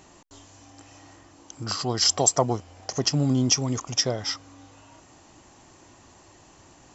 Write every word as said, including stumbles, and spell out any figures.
джой что с тобой ты почему мне ничего не включаешь